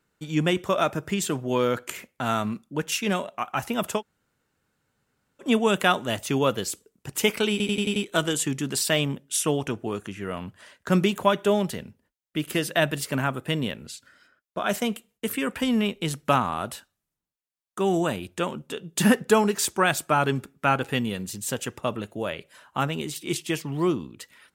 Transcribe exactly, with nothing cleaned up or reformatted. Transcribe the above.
you may put up a piece of work, um, which, you know, I think I've talked, putting your work out there to others, particularly others who do the same sort of work as your own, can be quite daunting because everybody's going to have opinions. But I think if your opinion is bad, go away. Don't d- don't express bad bad opinions in such a public way. I think it's it's just rude.